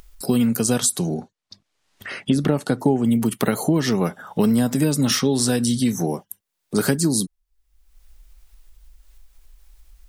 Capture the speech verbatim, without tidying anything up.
склонен к озорству. Избрав какого-нибудь прохожего, он неотвязно шел сзади его, заходил с